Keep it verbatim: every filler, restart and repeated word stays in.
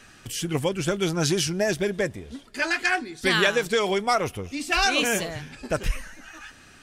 Του σύντροφό του θέλοντας να ζήσουν νέες περιπέτειες. Καλά κάνεις. Παιδιά, δεν φταίω εγώ, είμαι άρρωστος. Είσαι άρρωστος.